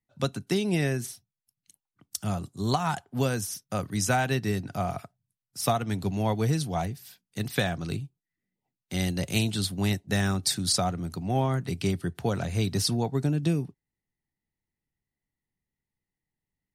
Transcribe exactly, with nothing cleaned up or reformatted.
but the thing is, uh, Lot was uh, resided in uh, Sodom and Gomorrah with his wife and family. And the angels went down to Sodom and Gomorrah. They gave a report like, hey, this is what we're going to do.